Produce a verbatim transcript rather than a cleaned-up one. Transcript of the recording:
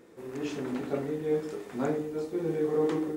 Вічна Микита Мілія, найдостойніший його роду